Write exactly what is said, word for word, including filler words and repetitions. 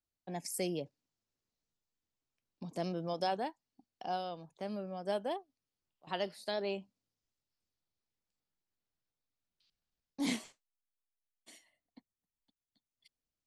نفسية. مهتم بالموضوع ده؟ اه، مهتم بالموضوع ده. وحضرتك بتشتغل ايه؟